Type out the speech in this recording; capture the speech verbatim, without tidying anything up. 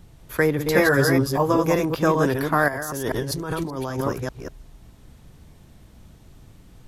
afraid of terrorism, although getting killed in a car accident is much more likely.